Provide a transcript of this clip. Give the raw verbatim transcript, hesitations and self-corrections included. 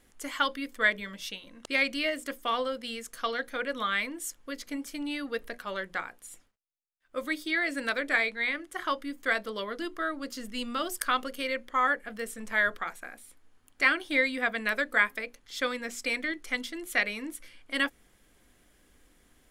to help you thread your machine. The idea is to follow these color-coded lines, which continue with the colored dots. Over here is another diagram to help you thread the lower looper, which is the most complicated part of this entire process. Down here you have another graphic showing the standard tension settings and a